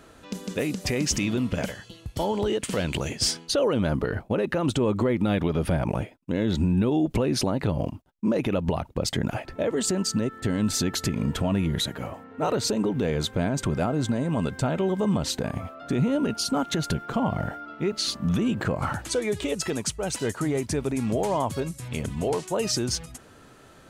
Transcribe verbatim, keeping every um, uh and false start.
They taste even better. Only at Friendly's. So remember, when it comes to a great night with the family, there's no place like home. Make it a blockbuster night. Ever since Nick turned sixteen twenty years ago, not a single day has passed without his name on the title of a Mustang. To him, it's not just a car, it's the car. So your kids can express their creativity more often, in more places,